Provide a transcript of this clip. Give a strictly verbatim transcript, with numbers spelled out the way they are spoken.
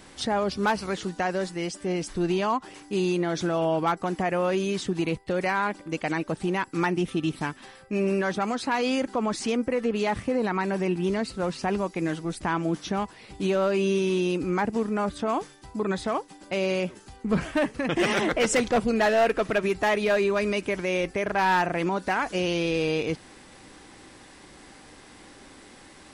más resultados de este estudio y nos lo va a contar hoy su directora de Canal Cocina, Mandy Ciriza. Nos vamos a ir, como siempre, de viaje de la mano del vino. Eso es algo que nos gusta mucho. Y hoy Marc Burnoso, Burnoso, eh, es el cofundador, copropietario y winemaker de Terra Remota. Eh,